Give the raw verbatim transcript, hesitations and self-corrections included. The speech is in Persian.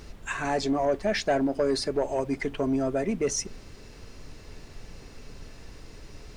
حجم آتش در مقایسه با آبی که تو میآوری بسیار